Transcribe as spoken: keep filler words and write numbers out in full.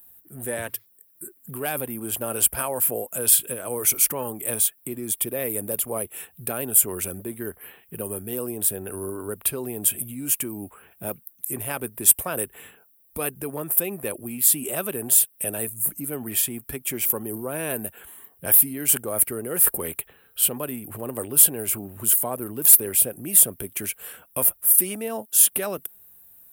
that gravity was not as powerful as or as strong as it is today, and that's why dinosaurs and bigger, you know, mammalians and reptilians used to uh, inhabit this planet. But the one thing that we see evidence, and I've even received pictures from Iran a few years ago after an earthquake. Somebody, one of our listeners who, whose father lives there, sent me some pictures of female skeletons